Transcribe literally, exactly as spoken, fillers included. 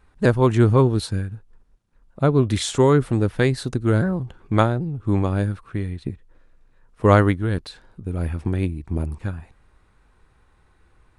Therefore Jehovah said, I will destroy from the face of the ground man whom I have created, for I regret that I have made mankind.